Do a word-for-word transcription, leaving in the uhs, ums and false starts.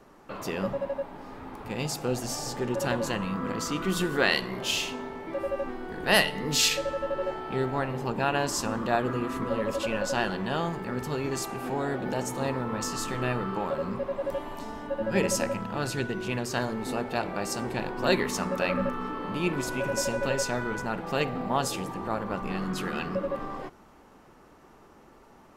do. Okay, suppose this is as good a time as any, but I seek his revenge. Revenge? You were born in Flagata, so undoubtedly you're familiar with Genos Island, no? Never told you this before, but that's the land where my sister and I were born. Wait a second, I always heard that Genos Island was wiped out by some kind of plague or something. Indeed, we speak of the same place, however it was not a plague, but monsters that brought about the island's ruin.